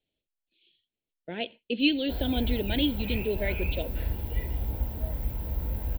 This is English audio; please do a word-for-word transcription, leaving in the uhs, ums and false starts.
right? If you lose someone due to money, you didn't do a very good job.